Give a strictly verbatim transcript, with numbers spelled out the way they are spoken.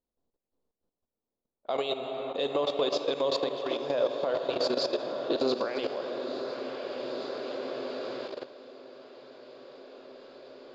I mean, in most places, in most things where you have pyrokinesis, it, it doesn't burn anymore.